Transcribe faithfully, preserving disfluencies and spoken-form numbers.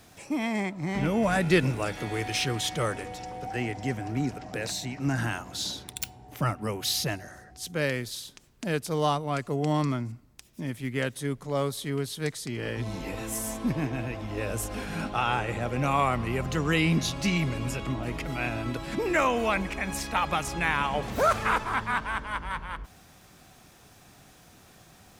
No, I didn't like the way the show started, but they had given me the best seat in the house. Front row center. Space. It's a lot like a woman. If you get too close, you asphyxiate. Yes. Yes. I have an army of deranged demons at my command. No one can stop us now.